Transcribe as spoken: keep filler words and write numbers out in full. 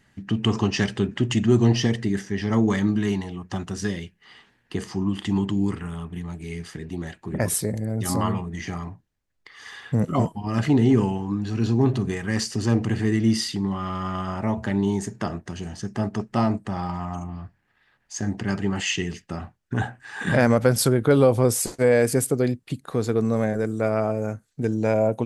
tutto il concerto, tutti i due concerti che fecero a Wembley nell'ottantasei, che fu l'ultimo tour eh, prima che Freddie Mercury Eh poi sì, si insomma. ammalò, diciamo. Mm, mm. Però alla fine io mi sono reso conto che resto sempre fedelissimo a rock anni settanta, cioè settanta ottanta, sempre la prima scelta. Eh, ma penso che quello fosse, sia stato il picco, secondo me, della, della